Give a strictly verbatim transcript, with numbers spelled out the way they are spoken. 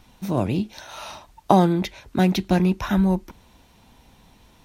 fori, ond mae'n dibynnu pa mor